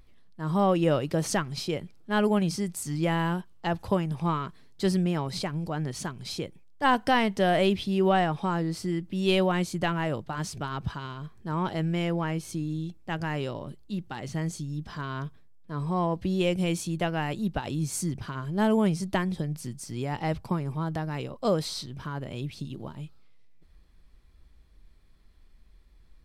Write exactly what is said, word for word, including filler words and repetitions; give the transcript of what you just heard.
然后也有一个上限。那如果你是质押 ApeCoin 的话，就是没有相关的上限。大概的 A P Y 的话，就是 B A Y C 大概有 百分之八十八， 然后 M A Y C 大概有 百分之一百三十一， 然后 B A K C 大概 百分之一百一十四。 那如果你是单纯只质押 ApeCoin 的话，大概有 百分之二十 的 A P Y。